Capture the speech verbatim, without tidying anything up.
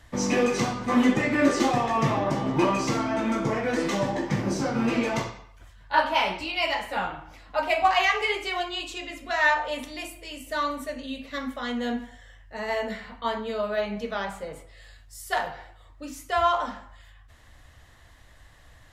Still tough when you're big and tall. One side of McGregor's wall, and suddenly you're... Okay, do you know that song? Okay, what I am going to do on YouTube as well is list these songs so that you can find them um, on your own devices. So, we start...